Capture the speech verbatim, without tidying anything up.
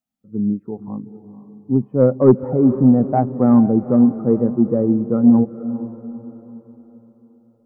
of the mutual funds, which are opaque in their background. They don't trade every day. You don't know